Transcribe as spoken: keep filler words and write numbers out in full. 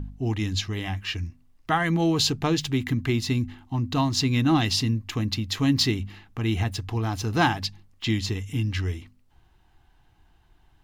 audience reaction. Barrymore was supposed to be competing on Dancing in Ice in twenty twenty, but he had to pull out of that due to injury.